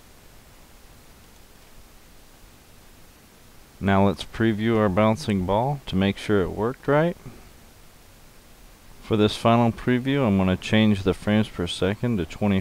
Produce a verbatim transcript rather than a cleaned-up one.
Now let's preview our bouncing ball to make sure it worked right. For this final preview, I'm going to change the frames per second to twenty